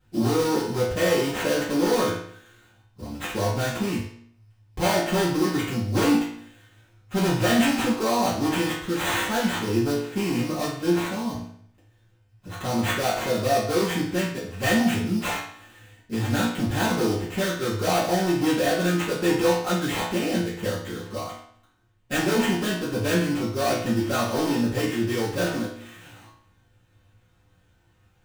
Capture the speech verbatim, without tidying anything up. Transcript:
will repay, says the Lord. Romans twelve nineteen. Paul told believers to wait for the vengeance of God, which is precisely the theme of this psalm. As Thomas Scott said above, those who think that vengeance is not compatible with the character of God only give evidence that they don't understand the character of God. And those who think that the vengeance of God can be found only in the pages of the Old Testament